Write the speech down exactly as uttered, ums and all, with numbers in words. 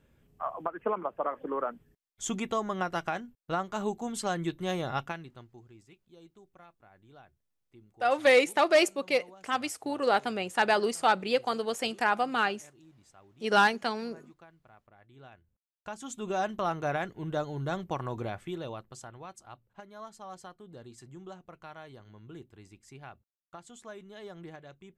umat Islam lah secara keseluruhan. Sugito mengatakan, langkah hukum selanjutnya yang akan ditempuh Rizik yaitu pra-peradilan. Talvez, talvez, porque estava escuro lá também, sabe? A luz só abria quando você entrava mais. E lá, então... Kasus dugaan pelanggaran undang-undang pornografi lewat pesan WhatsApp hanyalah salah satu dari sejumlah perkara yang membelit Rizik Syihab. Kasus lainnya yang dihadapi